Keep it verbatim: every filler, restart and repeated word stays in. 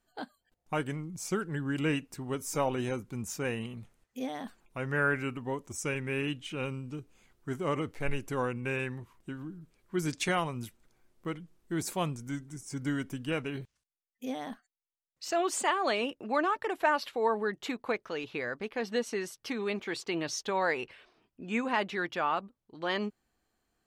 I can certainly relate to what Sally has been saying. Yeah. I married at about the same age, and without a penny to our name, it was a challenge, but it was fun to do, to do it together. Yeah. So, Sally, we're not going to fast forward too quickly here because this is too interesting a story. You had your job. Len